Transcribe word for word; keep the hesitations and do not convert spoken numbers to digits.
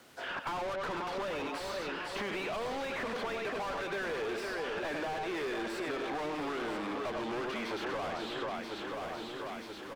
our complaints to the only complaint department there is, and that is the throne room of the Lord Jesus Christ.